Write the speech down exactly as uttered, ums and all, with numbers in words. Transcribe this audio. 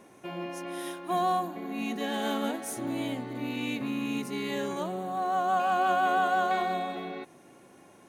Ой, да во сне привидела.